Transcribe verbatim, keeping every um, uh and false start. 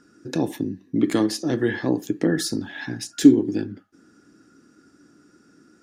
often, because every healthy person has two of them.